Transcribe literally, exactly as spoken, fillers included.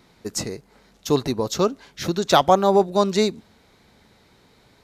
হয়েছে চলতি বছর শুধু চাঁপানবাবগঞ্জেই